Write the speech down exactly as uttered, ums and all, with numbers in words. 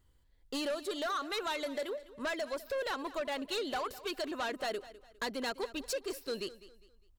ఈ రోజుల్లో అమ్మే వాళ్ళందరూ వాళ్ళ వస్తువులు అమ్ముకోడానికి లౌడ్ స్పీకర్లు వాడతారు. అది నాకు పిచ్చెక్కిస్తుంది.